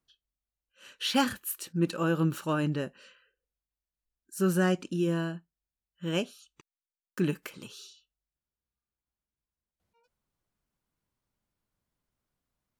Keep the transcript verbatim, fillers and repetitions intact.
Scherzt mit eurem Freunde, so seid ihr recht glücklich.